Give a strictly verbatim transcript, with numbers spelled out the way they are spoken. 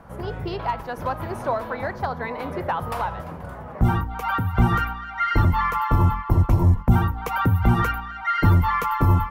Sneak peek at just what's in store for your children in two thousand eleven.